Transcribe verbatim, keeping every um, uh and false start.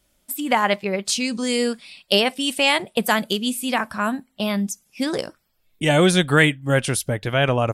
See that if you're a true blue A F E fan. It's on A B C dot com and Hulu. Yeah, it was a great retrospective. I had a lot of